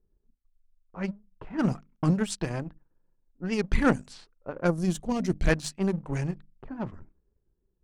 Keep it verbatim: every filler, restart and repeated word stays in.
I cannot understand the appearance of these quadrupeds in a granite cavern.